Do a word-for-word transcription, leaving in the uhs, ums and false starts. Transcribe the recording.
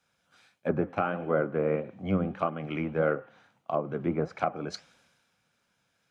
at the time where the new incoming leader of the biggest capitalist